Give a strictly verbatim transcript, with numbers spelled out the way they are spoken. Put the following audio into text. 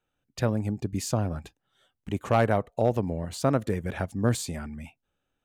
telling him to be silent. But he cried out all the more, "Son of David, have mercy on me."